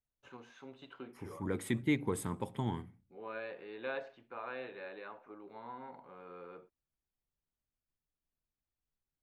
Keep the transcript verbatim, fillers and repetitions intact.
son, son petit truc, Faut, tu faut vois. l'accepter, quoi, c'est important, hein. Ouais, et là, ce qui paraît, elle est allée un peu loin. Euh,